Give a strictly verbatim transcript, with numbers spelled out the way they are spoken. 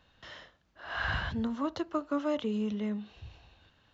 ну вот и поговорили